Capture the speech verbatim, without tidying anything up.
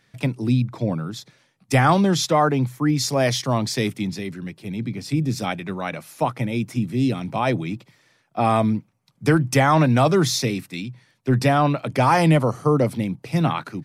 second lead corners, down their starting free slash strong safety in Xavier McKinney because he decided to ride a fucking A T V on bye week. Um, they're down another safety. They're down a guy I never heard of named Pinnock, who